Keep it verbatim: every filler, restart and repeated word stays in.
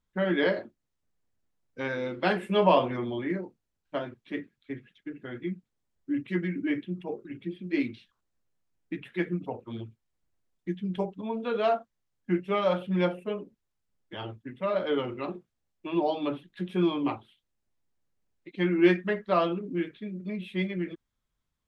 Şöyle, e, ben şuna bağlıyorum olayı. Sadece te tespitimi söyleyeyim. Ülke bir üretim to ülkesi değil. Bir tüketim toplumu. Tüketim toplumunda da kültürel asimilasyon, yani kültürel erozyonun olması kaçınılmaz. Bir kere üretmek lazım, üretimin şeyini bilmek